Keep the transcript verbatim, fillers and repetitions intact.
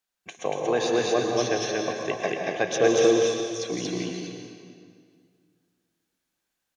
for less than one percent of the plateaus, three